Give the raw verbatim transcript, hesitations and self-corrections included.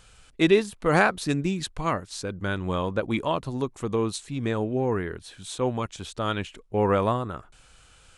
"It is perhaps in these parts," said Manuel, "that we ought to look for those female warriors who so much astonished Orellana."